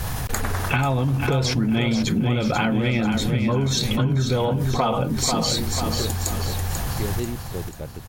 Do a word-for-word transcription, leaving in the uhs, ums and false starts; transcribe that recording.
Hallam thus remains one of Iran's most undeveloped provinces.